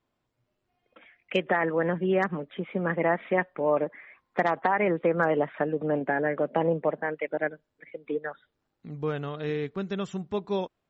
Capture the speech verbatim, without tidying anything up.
¿Qué tal? Buenos días. Muchísimas gracias por tratar el tema de la salud mental, algo tan importante para los argentinos. Bueno, eh, cuéntenos un poco